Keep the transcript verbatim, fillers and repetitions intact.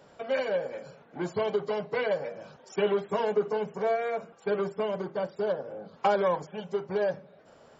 Ta mère, le sang de ton père, c'est le sang de ton frère, c'est le sang de ta sœur. Alors, s'il te plaît,